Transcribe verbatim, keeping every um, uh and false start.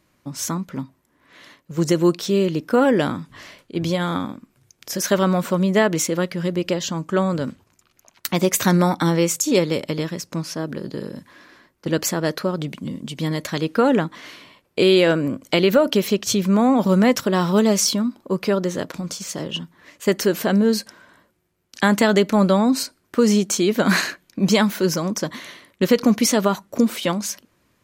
simple. Vous évoquiez l'école, eh bien, ce serait vraiment formidable. Et c'est vrai que Rebecca Shankland est extrêmement investie. Elle est, elle est responsable de, de l'Observatoire du, du bien-être à l'école. Et euh, elle évoque effectivement remettre la relation au cœur des apprentissages. Cette fameuse interdépendance positive, bienfaisante, le fait qu'on puisse avoir confiance,